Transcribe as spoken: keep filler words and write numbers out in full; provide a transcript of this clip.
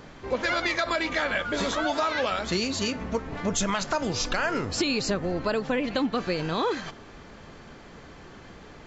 La teva amiga americana, vés a saludar-la. Sí, sí, pot, potser m'està buscant. Sí, segur, per oferir-te un paper, no?